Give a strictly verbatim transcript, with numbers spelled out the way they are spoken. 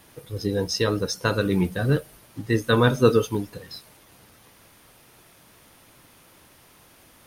residencial d'estada limitada des de març de dos mil tres.